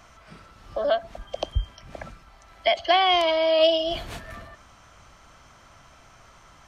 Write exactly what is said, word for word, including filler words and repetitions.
Uh-huh. Let's play!